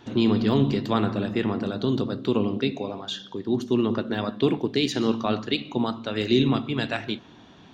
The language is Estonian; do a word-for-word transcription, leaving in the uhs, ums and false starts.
Niimoodi ongi, et vanadele firmadele tundub, et turul on kõik olemas, kuid uustulnukad näevad turgu teise nurga alt rikkumata veel ilma pimetähni